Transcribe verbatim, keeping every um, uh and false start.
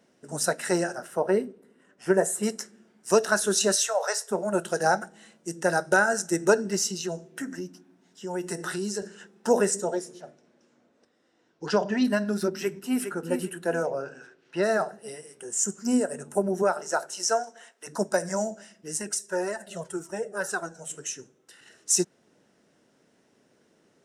consacrée à la forêt. Je la cite, « Votre association Restaurons Notre-Dame est à la base des bonnes décisions publiques qui ont été prises pour restaurer ces jardins. » Aujourd'hui, l'un de nos objectifs, et comme l'a dit tout à l'heure euh, Pierre, est de soutenir et de promouvoir les artisans, les compagnons, les experts qui ont œuvré à sa reconstruction.